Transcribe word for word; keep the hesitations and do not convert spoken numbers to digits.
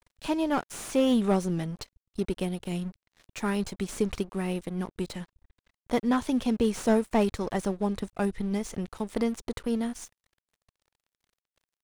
"Can you not see, Rosamond," he began again, trying to be simply grave and not bitter, "that nothing can be so fatal as a want of openness and confidence between us?